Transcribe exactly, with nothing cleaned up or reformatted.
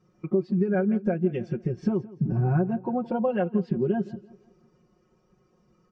Por considerar metade dessa tensão, nada como trabalhar com segurança.